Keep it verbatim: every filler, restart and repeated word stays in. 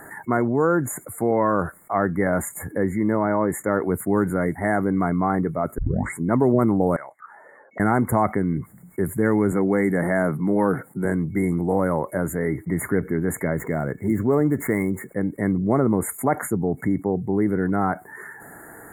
My words for our guest, as you know, I always start with words I have in my mind about the person. Number one, loyal. And I'm talking, if there was a way to have more than being loyal as a descriptor, this guy's got it. He's willing to change, and, and one of the most flexible people, believe it or not.